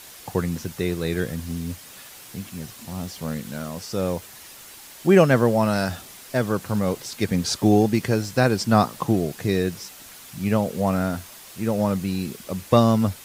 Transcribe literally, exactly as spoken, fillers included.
recording this a day later, and he thinking his class right now. So we don't ever want to ever promote skipping school, because that is not cool, kids. You don't want to you don't want to be a bum